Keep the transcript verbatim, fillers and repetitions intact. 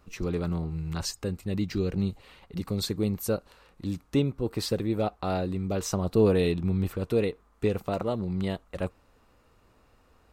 ci volevano una settantina di giorni e di conseguenza il tempo che serviva all'imbalsamatore e il mummificatore per fare la mummia era